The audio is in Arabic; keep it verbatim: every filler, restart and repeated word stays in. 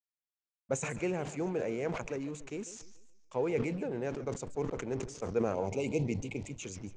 بس هتجي لها في يوم من الايام هتلاقي يوز كيس قويه جدا ان هي تقدر تسبورتك ان انت تستخدمها، وهتلاقي جيت بيديك الفيتشرز دي.